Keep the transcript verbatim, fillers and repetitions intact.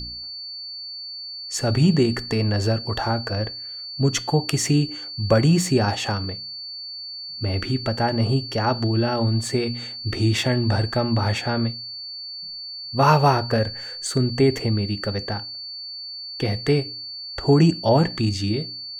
सभी देखते नजर उठाकर मुझको किसी बड़ी सी आशा में। मैं भी पता नहीं क्या बोला उनसे भीषण भरकम भाषा में। वाह वाह कर सुनते थे मेरी कविता, कहते थोड़ी और पीजिए।